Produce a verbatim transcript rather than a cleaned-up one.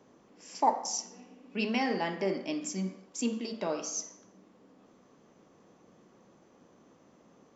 Fox, Rimmel London and Simply Toys